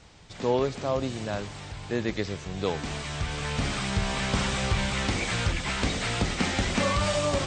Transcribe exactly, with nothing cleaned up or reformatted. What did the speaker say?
Todo está original desde que se fundó.